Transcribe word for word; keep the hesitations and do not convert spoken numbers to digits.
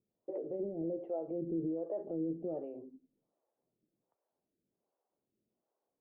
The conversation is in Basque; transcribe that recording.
Bere aletxoak gehitu diote proiektuari.